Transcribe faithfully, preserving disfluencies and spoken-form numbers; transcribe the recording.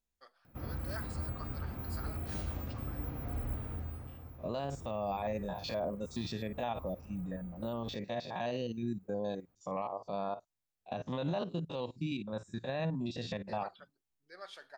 طب انت ايه احساسك واحنا رايحين كاس العالم كده كمان شهرين؟ والله يا اسطى عادي، عشان بس مش هشجعكم اكيد، يعني انا ما بشجعش حاجه غير الزمالك بصراحه، فاتمنى لكم التوفيق، بس فاهم مش ليه ما هشجعكم. تشجع ليه ما تشجعناش